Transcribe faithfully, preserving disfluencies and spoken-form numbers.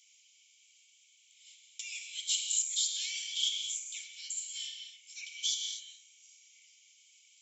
очень смешная, жизнь неопасная, хорошая.